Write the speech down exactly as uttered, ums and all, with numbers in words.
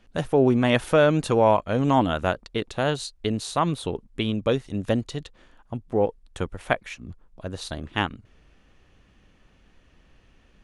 Therefore we may affirm to our own honour that it has in some sort been both invented and brought to perfection by the same hand.